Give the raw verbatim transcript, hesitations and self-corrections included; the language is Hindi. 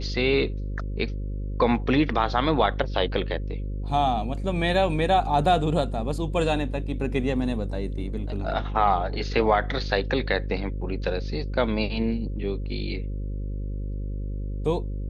इसे एक कंप्लीट भाषा में वाटर साइकिल कहते हैं। हाँ मतलब मेरा मेरा आधा अधूरा था, बस ऊपर जाने तक की प्रक्रिया मैंने बताई थी। बिल्कुल हाँ, इसे वाटर साइकिल कहते हैं पूरी तरह से। इसका मेन जो कि तो